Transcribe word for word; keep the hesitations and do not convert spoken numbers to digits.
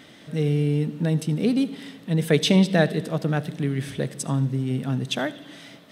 nineteen eighty, and if I change that, it automatically reflects on the on the chart.